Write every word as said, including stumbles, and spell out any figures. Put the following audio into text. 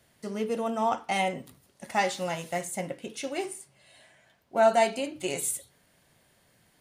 delivered or not, and occasionally they send a picture with. Well, they did this